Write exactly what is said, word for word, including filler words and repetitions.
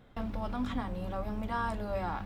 เตรียมตัวตั้งขนาดนี้แล้วยังไม่ได้เลยอ่ะ